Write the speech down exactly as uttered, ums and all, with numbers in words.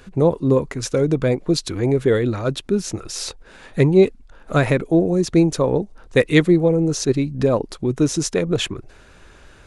not look as though the bank was doing a very large business. And yet, I had always been told that everyone in the city dealt with this establishment.